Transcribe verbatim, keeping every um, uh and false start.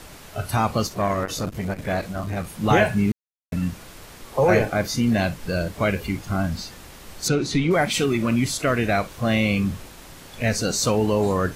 a tapas bar or something like that, and they'll have live yeah. music. And oh I, yeah, I've seen that uh, quite a few times. So, so you actually, when you started out playing as a solo or